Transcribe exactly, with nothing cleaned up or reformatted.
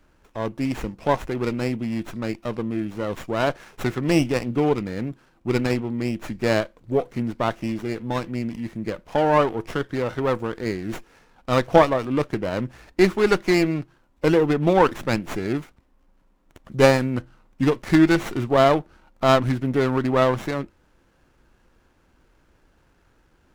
are decent, plus they would enable you to make other moves elsewhere. So for me, getting Gordon in would enable me to get Watkins back easily. It might mean that you can get Porro or Trippier, whoever it is, and I quite like the look of them. If we're looking a little bit more expensive, then you got Kudus as well, um, who's been doing really well. See,